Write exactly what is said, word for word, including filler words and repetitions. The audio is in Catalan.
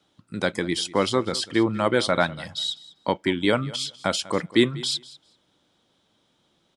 de què disposa descriu noves aranyes, opilions, escorpins,